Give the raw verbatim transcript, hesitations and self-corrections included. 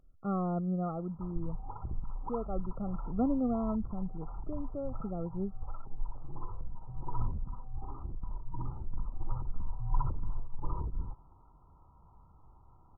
Um, you know, I would be, I feel like I'd be kind of running around trying to escape it, because I was just,